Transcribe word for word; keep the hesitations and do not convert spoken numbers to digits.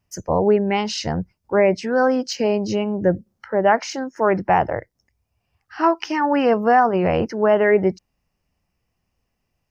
principle we mentioned, gradually changing the production for the better. How can we evaluate whether the